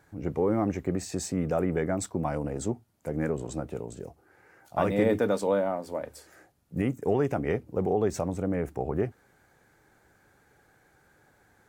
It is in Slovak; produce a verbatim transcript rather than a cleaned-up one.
že poviem vám, že keby ste si dali vegánsku majonézu, tak nerozoznáte rozdiel. Ale a nie keby... je teda z oleja a z vajec? Nie, olej tam je, lebo olej samozrejme je v pohode.